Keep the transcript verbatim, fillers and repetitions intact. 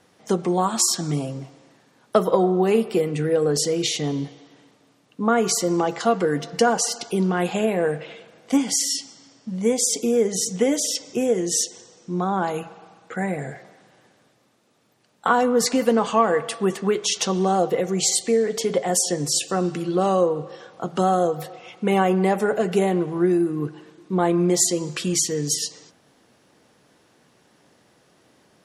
the blossoming of awakened realization. Mice in my cupboard, dust in my hair. This, this is, this is my prayer. I was given a heart with which to love every spirited essence from below, above. May I never again rue my missing pieces.